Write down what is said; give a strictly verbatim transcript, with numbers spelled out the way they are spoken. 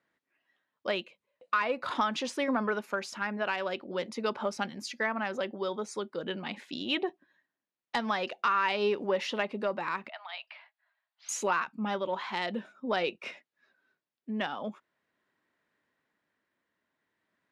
Like, I consciously remember the first time that I, like, went to go post on Instagram and I was like, will this look good in my feed? And, like, I wish that I could go back and, like, slap my little head. Like, no.